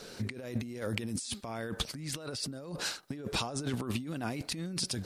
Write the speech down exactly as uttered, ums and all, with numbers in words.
a good idea or get inspired, please let us know. Leave a positive review in iTunes. It's a